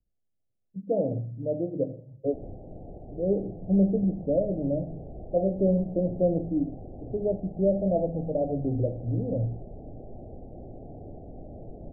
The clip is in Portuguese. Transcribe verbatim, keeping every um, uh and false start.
Então, uma dúvida. Eu, eu comecei de série, né? Estava pensando que você já assistiu essa nova temporada do Black Mirror?